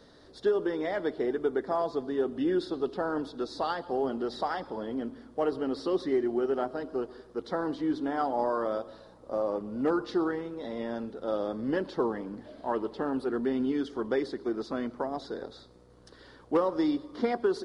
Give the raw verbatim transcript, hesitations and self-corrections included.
still being advocated, but because of the abuse of the terms disciple and discipling and what has been associated with it, I think the, the terms used now are uh, uh, nurturing and uh, mentoring are the terms that are being used for basically the same process. Well, the campus